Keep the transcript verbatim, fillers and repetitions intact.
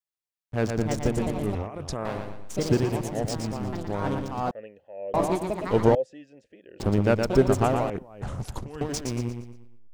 has been spending a lot of time sitting in off-season hunting hogs over all seasons feeders. I mean, that's been the highlight of quarantine.